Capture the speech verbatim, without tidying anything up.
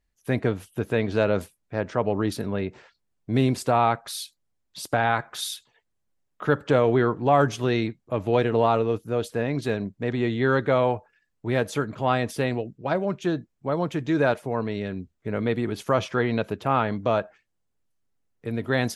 think of the things that have had trouble recently: meme stocks, SPACs, crypto. We were largely avoided a lot of those, those things. And maybe a year ago, we had certain clients saying, well, why won't you, why won't you do that for me? And, you know, maybe it was frustrating at the time, but in the grand